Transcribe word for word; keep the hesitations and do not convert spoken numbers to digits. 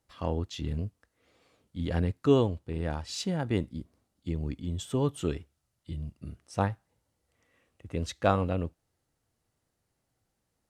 头前，伊安尼讲爸啊赦免因，因为因所做，因毋知。伫顶一天，咱有